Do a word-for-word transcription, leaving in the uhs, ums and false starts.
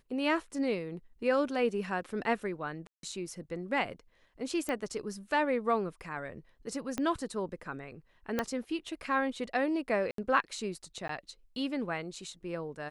In the afternoon, the old lady heard from everyone that the shoes had been red, and she said that it was very wrong of Karen, that it was not at all becoming, and that in future Karen should only go in black shoes to church, even when she should be older.